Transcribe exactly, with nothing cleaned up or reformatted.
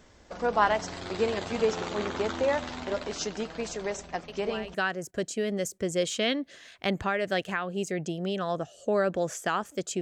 Probiotics beginning a few days before you get there, it'll, it should decrease your risk of getting. God has put you in this position, and part of like how he's redeeming all the horrible stuff that you